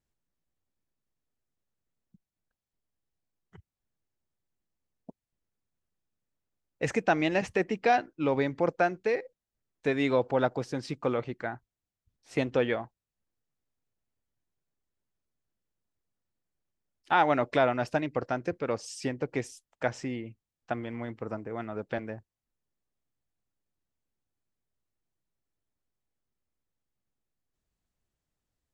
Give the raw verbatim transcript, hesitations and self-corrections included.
Es que también la estética lo ve importante, te digo, por la cuestión psicológica, siento yo. Ah, bueno, claro, no es tan importante, pero siento que es casi también muy importante. Bueno, depende.